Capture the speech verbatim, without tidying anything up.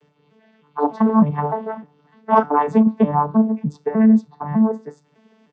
Ultimately, however, the uprising failed when the conspirators' plan was discovered.